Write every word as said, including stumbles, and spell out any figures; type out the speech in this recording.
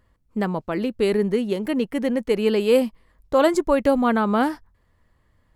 நம்ம பள்ளி பேருந்து எங்க நிக்குதுன்னு தெரியலையே, தொலைஞ்சு போய்ட்டோமா நாம?